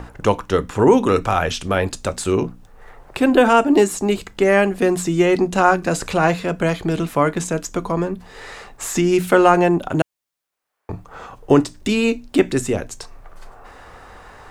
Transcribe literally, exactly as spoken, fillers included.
Doktor Prugelpeischt meint dazu: Kinder haben es nicht gern, wenn sie jeden Tag das gleiche Brechmittel vorgesetzt bekommen. Sie verlangen nach und die gibt es jetzt.